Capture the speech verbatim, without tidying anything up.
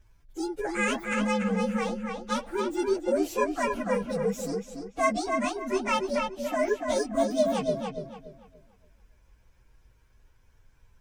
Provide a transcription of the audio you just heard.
কিন্তু আজ আমার মনে হয় এখন যদি ওইসব কথা বলতে বসি তবে মন কি বাতই স্বরূপটাই বদলে যাবে।